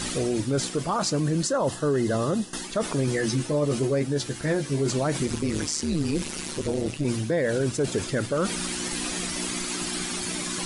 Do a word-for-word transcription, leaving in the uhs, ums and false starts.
Old Mister Possum himself hurried on, chuckling as he thought of the way Mister Panther was likely to be received with old King Bear in such a temper.